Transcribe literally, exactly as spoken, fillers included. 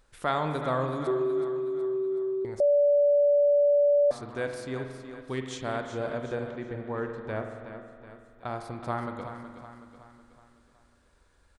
found that our losing a dead seal, which had uh, evidently been worried to death uh, some time ago.